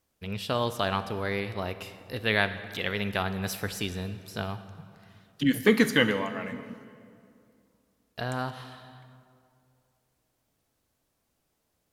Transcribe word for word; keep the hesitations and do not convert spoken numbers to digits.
Show, so I don't have to worry, like, if they're gonna get everything done in this first season, so. Do you think it's gonna be long running? Uh...